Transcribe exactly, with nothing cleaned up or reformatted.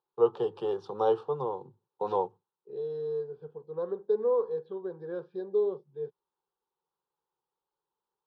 ¿Pero qué, qué es? ¿Un iPhone o, o no? Eh, desafortunadamente no, eso vendría siendo de